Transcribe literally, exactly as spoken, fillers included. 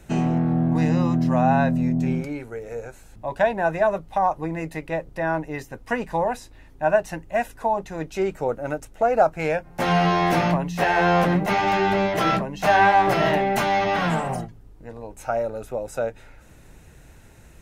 will drive you D-riff. Okay, now the other part we need to get down is the pre-chorus. Now that's an F chord to a G chord, and it's played up here. Keep on shouting, keep on shouting. We get a little tail as well. So